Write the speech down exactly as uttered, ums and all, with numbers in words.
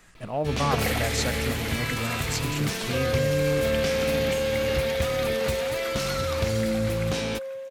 And all the bottom of that sector of the underground seems to have caved in.